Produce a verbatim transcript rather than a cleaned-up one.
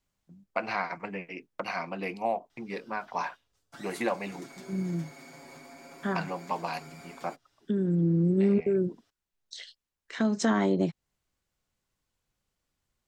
ปัญหามันเลยปัญหามันเลยงอกขึ้นเยอะมากกว่าโดยที่เราไม่รู้อืมค่ะอารมณ์ประมาณนี้ครับอืเออมเข้าใจเลย